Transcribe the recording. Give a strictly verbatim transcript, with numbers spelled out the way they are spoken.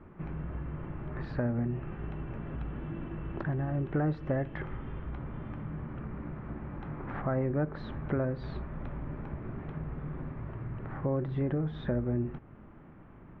seven, and that implies that five x plus four hundred seven